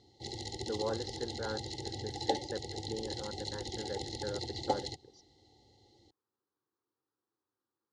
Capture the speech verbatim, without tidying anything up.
The Wollaston branch is listed separately and on the National Register of Historic Places.